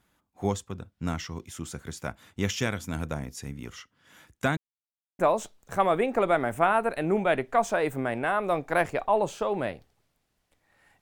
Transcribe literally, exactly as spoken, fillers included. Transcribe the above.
Господа нашого Ісуса Христа. Я ще раз nagадаю цей вірш. Так. Als, ga maar winkelen bij mijn vader en noem bij de kassa even mijn naam, dan krijg je alles zo mee.